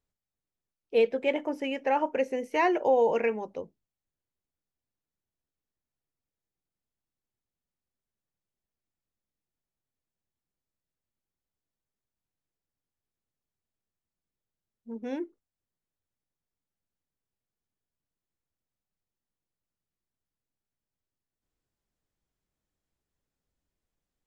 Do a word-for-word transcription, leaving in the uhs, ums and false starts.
Eh, ¿tú quieres conseguir trabajo presencial o, o remoto? Ujú.